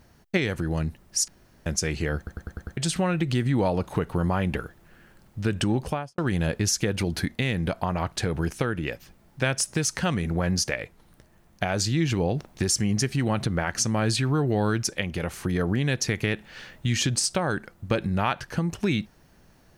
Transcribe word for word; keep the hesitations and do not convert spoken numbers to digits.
Hey everyone, Sensei here. I just wanted to give you all a quick reminder. The Dual Class Arena is scheduled to end on October thirtieth. That's this coming Wednesday. As usual, this means if you want to maximize your rewards and get a free arena ticket, you should start but not complete